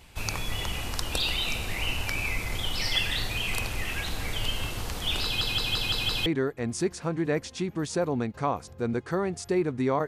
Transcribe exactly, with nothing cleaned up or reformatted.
and six hundred x cheaper settlement cost than the current state-of-the-art